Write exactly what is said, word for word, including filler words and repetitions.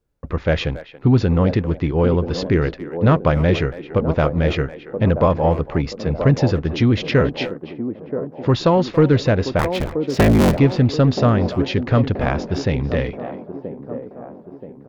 profession, who was anointed with the oil of the Spirit, not by measure, but without measure, and above all the priests and princes of the Jewish church. For Saul's further satisfaction, Samuel gives him some signs which should come to pass the same day.